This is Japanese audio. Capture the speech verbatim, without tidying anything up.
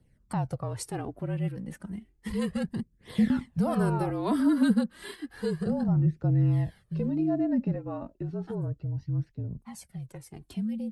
カーとかはしたら怒られるんですかね。どうなんだろう。どうなんですかね。煙が出なければ良さそうな気もしますけど。確かに確かに煙